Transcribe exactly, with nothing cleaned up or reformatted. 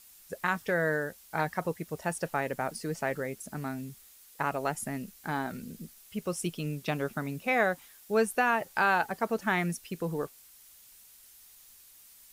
after a couple people testified about suicide rates among adolescent um, people seeking gender affirming care, was that uh, a couple times people who were